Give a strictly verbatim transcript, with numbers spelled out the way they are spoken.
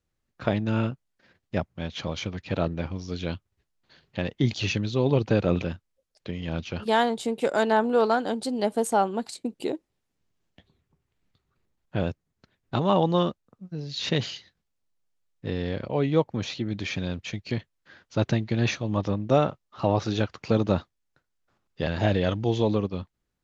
kaynağı yapmaya çalışırdık herhalde hızlıca. Yani ilk işimiz o olurdu herhalde dünyaca. Yani çünkü önemli olan önce nefes almak çünkü. Evet. Ama onu e, şey e, o yokmuş gibi düşünelim. Çünkü zaten güneş olmadığında hava sıcaklıkları da yani her yer buz olurdu.